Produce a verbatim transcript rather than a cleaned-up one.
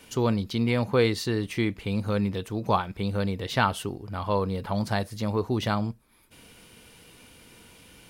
说你今天会是去平衡你的主管，平衡你的下属，然后你的同才之间会互相